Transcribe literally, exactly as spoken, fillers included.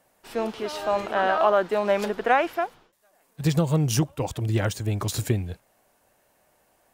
Filmpjes van uh, alle deelnemende bedrijven. Het is nog een zoektocht om de juiste winkels te vinden.